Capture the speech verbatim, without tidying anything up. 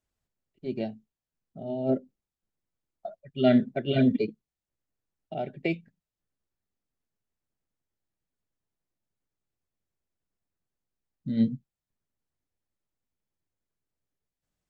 ठीक है। और अटलांट अटलांटिक, आर्कटिक, हम्म